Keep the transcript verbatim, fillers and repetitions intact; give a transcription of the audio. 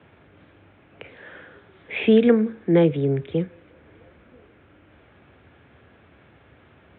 фильм новинки